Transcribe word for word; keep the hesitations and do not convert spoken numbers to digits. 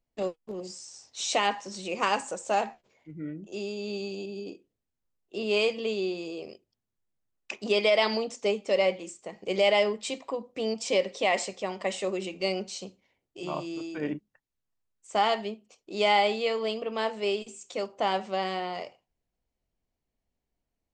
jogos chatos de raça, sabe? Uhum. E, e ele e ele era muito territorialista. Ele era o típico pincher que acha que é um cachorro gigante Nossa, e sei. sabe? E aí eu lembro uma vez que eu tava